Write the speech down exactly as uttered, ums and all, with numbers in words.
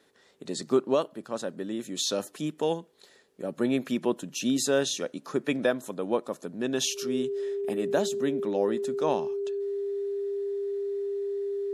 It is a good work because I believe you serve people, you are bringing people to Jesus, you are equipping them for the work of the ministry, and it does bring glory to God.